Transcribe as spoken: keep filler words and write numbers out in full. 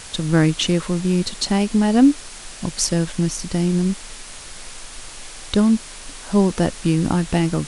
"It's a very cheerful view to take, madam," observed Mister Damon. "Don't hold that view, I beg of